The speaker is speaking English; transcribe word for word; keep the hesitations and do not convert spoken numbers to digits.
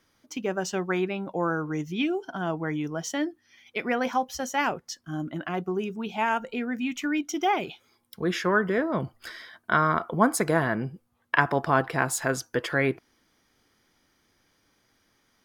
to give us a rating or a review uh, where you listen. It really helps us out. Um, and I believe we have a review to read today. We sure do. Uh, once again, Apple Podcasts has betrayed